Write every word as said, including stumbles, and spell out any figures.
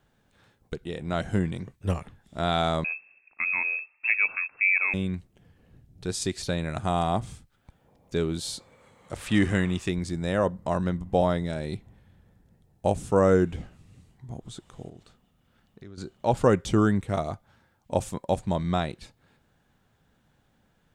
But yeah, no hooning. No. Um, to sixteen and a half, there was a few hoony things in there. I, I remember buying a off-road, what was it called? It was an off-road touring car off off my mate.